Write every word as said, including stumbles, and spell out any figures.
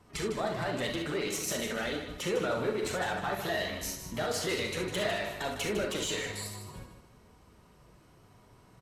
two one hundred degrees centigrade, tumor will be trapped by flames, thus leading to death of tumor tissues.